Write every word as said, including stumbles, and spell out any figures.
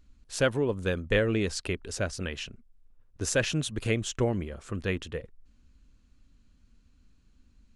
Several of them barely escaped assassination. The sessions became stormier from day to day.